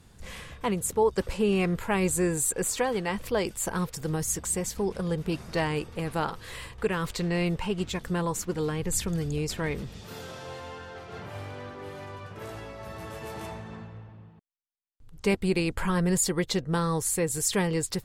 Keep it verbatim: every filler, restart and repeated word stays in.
And in sport, the P M praises Australian athletes after the most successful Olympic day ever. Good afternoon, Peggy Giacomellos with the latest from the newsroom. Deputy Prime Minister Richard Marles says Australia's